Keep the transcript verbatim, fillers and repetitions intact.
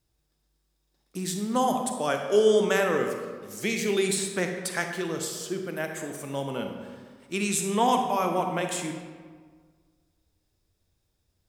is not by all manner of visually spectacular supernatural phenomenon. It is not by what makes you